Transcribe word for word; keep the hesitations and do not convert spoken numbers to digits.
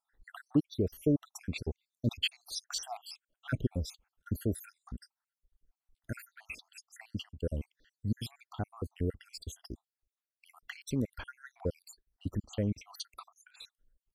reach your full potential and achieve success, happiness, and fulfillment. Affirmations change your day using the power of neuroplasticity. By repeating empowering words, you can change your subconscious.